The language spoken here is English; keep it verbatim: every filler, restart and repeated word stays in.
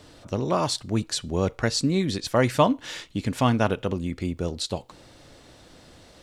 the last week's WordPress news. It's very fun. You can find that at w p builds dot com.